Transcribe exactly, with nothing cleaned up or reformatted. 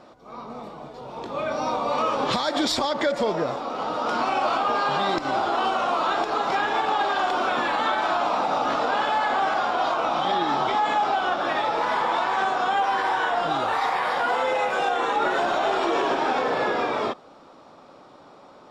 हज साकित हो गया।